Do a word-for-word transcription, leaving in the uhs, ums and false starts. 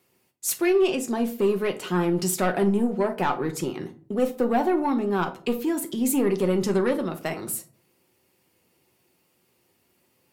Spring is my favorite time to start a new workout routine. With the weather warming up, it feels easier to get into the rhythm of things.